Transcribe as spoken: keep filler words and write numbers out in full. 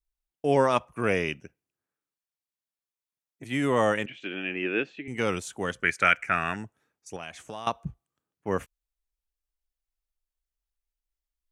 or upgrade. If you are interested in any of this, you can go to squarespace.com slash flop for